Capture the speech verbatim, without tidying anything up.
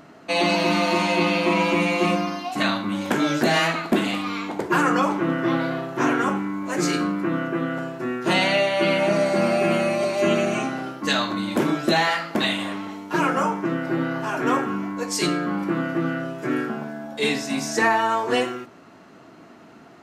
Tell me who's that man? I don't know. I don't know. Let's see. Hey, tell me who's that man? I don't know. I don't know. Let's see. Is he selling